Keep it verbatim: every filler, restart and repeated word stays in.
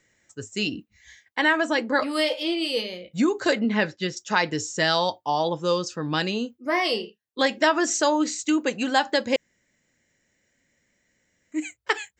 the sea. And I was like, bro, you an idiot. You couldn't have just tried to sell all of those for money. Right. Like, that was so stupid. You left the page.